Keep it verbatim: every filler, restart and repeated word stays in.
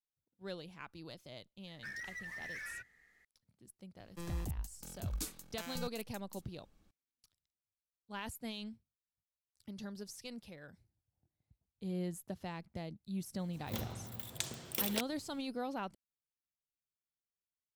really happy with it. And I think that it's, just think that it's badass. So definitely go get a chemical peel. Last thing in terms of skincare is the fact that you still need eye gels. I know there's some of you girls out